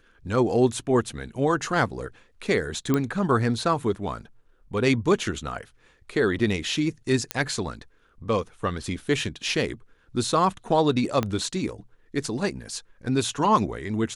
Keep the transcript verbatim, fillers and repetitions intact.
No old sportsman or traveler cares to encumber himself with one, but a butcher's knife, carried in a sheath, is excellent, both from its efficient shape, the soft quality of the steel, its lightness, and the strong way in which